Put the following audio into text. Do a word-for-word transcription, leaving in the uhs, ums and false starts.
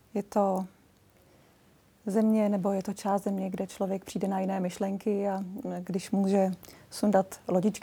Je to země, nebo je to část země, kde člověk přijde na jiné myšlenky a když může sundat lodičky